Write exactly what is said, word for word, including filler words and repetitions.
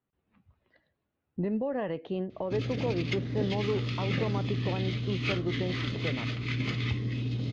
Denborarekin hobetuko dituzte modu automatikoan itzultzen duten sistemak.